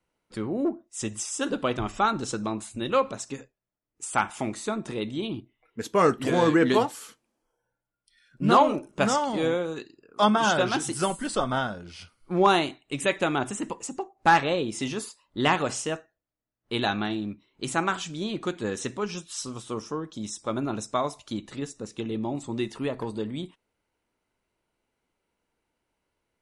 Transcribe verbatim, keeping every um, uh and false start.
Who, c'est difficile de pas être un fan de cette bande dessinée-là parce que ça fonctionne très bien. Mais c'est pas un trop un rip-off? Le... Non, non, parce non. que... Hommage, c'est... disons plus hommage. Ouais, exactement. Tu sais, c'est pas, c'est pas pareil, c'est juste la recette est la même. Et ça marche bien, écoute, c'est pas juste Silver Surfer qui se promène dans l'espace pis qui est triste parce que les mondes sont détruits à cause de lui.